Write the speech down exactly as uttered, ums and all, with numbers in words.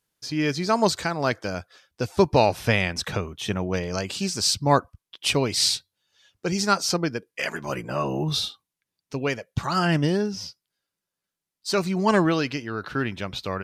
He is. He's almost kind of like the the football fans coach in a way. Like he's the smart choice, but he's not somebody that everybody knows the way that Prime is. So if you want to really get your recruiting jump started,